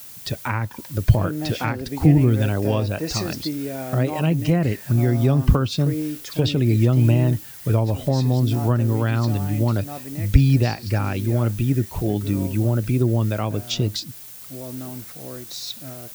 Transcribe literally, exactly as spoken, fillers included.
to act the part, to act cooler than I was at times, the, uh, right? And I get it. When you're a young person, especially a young man with all the hormones running around, and you want to be that guy. You want to be the cool dude. You want to be the one that all the chicks well known for its uh,